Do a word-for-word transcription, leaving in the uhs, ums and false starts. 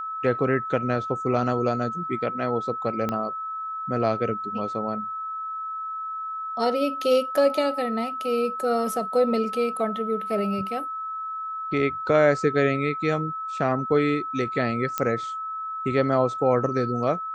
Decorate करना है उसको, फुलाना वुलाना जो भी करना है वो सब कर लेना आप। मैं ला के रख दूंगा सामान। और ये केक का क्या करना है? केक अ, सबको मिलके कंट्रीब्यूट करेंगे क्या? केक का ऐसे करेंगे कि हम शाम को ही लेके आएंगे फ्रेश। ठीक है, मैं उसको ऑर्डर दे दूंगा।